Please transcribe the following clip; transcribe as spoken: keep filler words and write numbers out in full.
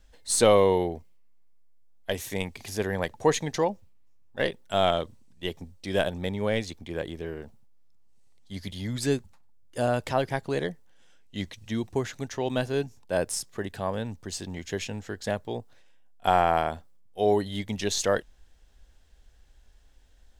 So I think considering like portion control, right? Uh, you can do that in many ways. You can do that either, you could use a uh, calorie calculator. You could do a portion control method. That's pretty common, Precision Nutrition, for example. Uh, or you can just start